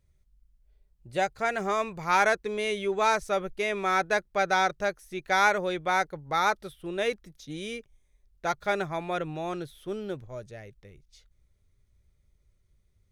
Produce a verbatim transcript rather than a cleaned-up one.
जखन हम भारतमे युवासभकेँ मादक पदार्थक शिकार होयबाक बात सुनैत छी तखन हमर मन सुन्न भऽ जाइत अछि।